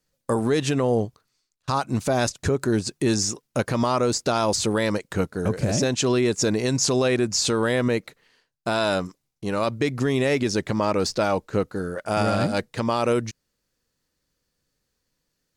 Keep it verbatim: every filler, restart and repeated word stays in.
original hot and fast cookers is a Kamado style ceramic cooker. Okay. Essentially, it's an insulated ceramic. Um, you know, a Big Green Egg is a Kamado style cooker. Uh, right. A Kamado